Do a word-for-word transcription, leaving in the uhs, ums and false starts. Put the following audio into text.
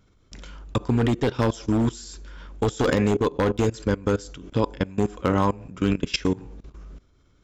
Accommodated house rules also enable audience members to talk and move around during the show.